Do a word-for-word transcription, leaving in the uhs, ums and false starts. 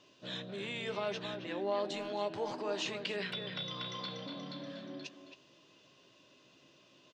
Mirage, miroir, dis-moi pourquoi je suis gay.